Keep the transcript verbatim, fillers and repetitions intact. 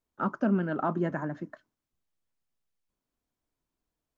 اكتر من الابيض على فكرة.